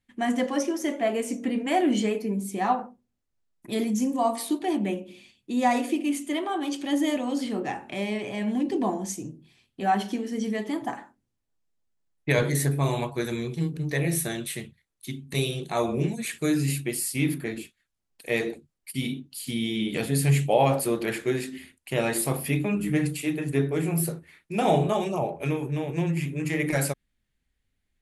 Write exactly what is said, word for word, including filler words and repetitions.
Mas depois que você pega esse primeiro jeito inicial, ele desenvolve super bem. E aí fica extremamente prazeroso jogar. É, é muito bom, assim. Eu acho que você devia tentar. Pior que você falou uma coisa muito interessante, que tem algumas coisas específicas é, que, que às vezes são esportes, outras coisas que elas só ficam divertidas depois de um... cer- Não, não, não. Eu não, não, não, di- não diria que é